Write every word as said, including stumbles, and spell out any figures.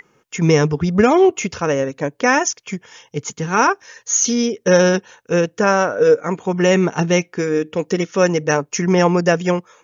tu mets un bruit blanc, tu travailles avec un casque, tu, et cetera. Si euh, euh, tu as euh, un problème avec euh, ton téléphone, eh ben tu le mets en mode avion